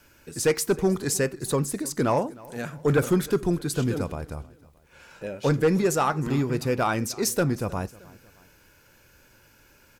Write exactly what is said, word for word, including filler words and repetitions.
Sechster Punkt ist Sonstiges, genau. Ja. Und der fünfte Punkt ist der stimmt. Mitarbeiter. Ja, und wenn wir sagen, Priorität eins ist der Mitarbeiter,